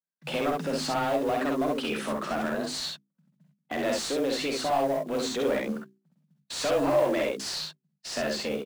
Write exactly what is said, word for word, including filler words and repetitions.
came up the side like a monkey for cleverness, and as soon as he saw what was doing, "So ho, mates," says he.